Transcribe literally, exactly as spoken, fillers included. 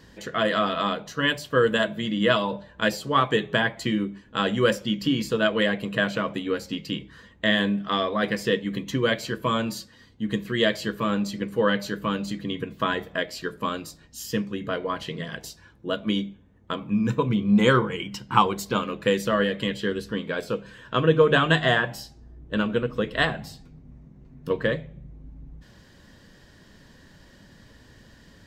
I uh, uh, transfer that V D L, I swap it back to uh, U S D T so that way I can cash out the U S D T. And uh, like I said, you can two X your funds, you can three X your funds, you can four X your funds, you can even five X your funds simply by watching ads. Let me um, let me narrate how it's done, okay? Sorry, I can't share the screen, guys. So I'm gonna go down to ads, and I'm gonna click ads, okay?